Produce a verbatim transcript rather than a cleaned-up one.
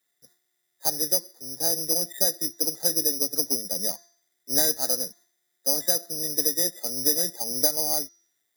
잠재적 군사행동을 취할 수 있도록 설계된 것으로 보인다며 이날 발언은 러시아 국민들에게 전쟁을 정당화하기